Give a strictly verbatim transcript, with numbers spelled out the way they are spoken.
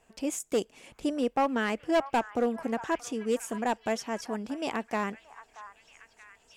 ออทิสติกที่มีเป้าหมายเพื่อปรับปรุงคุณภาพชีวิตสำหรับประชาชนที่มีอาการ